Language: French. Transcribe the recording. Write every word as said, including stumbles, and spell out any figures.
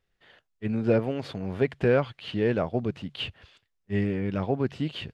Et nous avons son vecteur qui est la robotique. Et la robotique,